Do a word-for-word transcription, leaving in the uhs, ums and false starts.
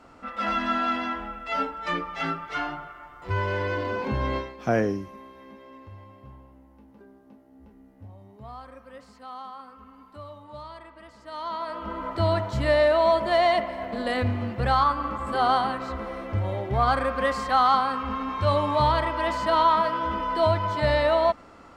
Hai. Arbre santo, arbre santo, cheo de lembranzas. O arbre santo, o arbre santo, cheo